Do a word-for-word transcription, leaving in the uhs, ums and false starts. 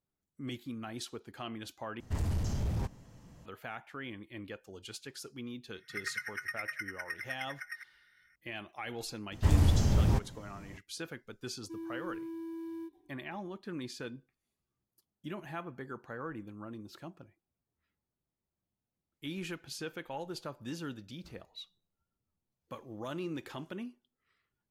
making nice with the Communist Party, their factory, and, and get the logistics that we need to, to support the factory we already have. And I will send my teams to tell you what's going on in Asia Pacific, but this is the priority. And Alan looked at him and he said, you don't have a bigger priority than running this company. Asia Pacific, all this stuff, these are the details. But running the company,